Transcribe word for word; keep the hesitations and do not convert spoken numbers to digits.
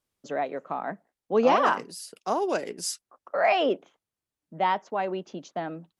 are at your car. Well, yeah. Always. Always. Great. That's why we teach them